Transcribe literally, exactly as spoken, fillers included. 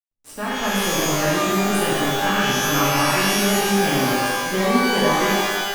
Start by